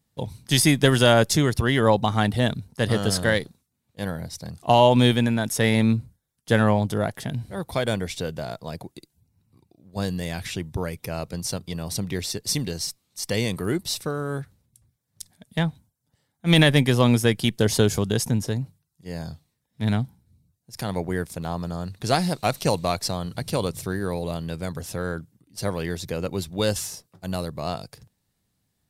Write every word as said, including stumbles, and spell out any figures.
Do you see there was a two or three year old behind him that hit uh, the scrape? Interesting. All moving in that same general direction. Never quite understood that. Like when they actually break up, and some, you know, some deer seem to stay in groups for. Yeah, I mean, I think as long as they keep their social distancing. Yeah, you know, it's kind of a weird phenomenon because I have I've killed bucks on. I killed a three year old on November third several years ago that was with another buck.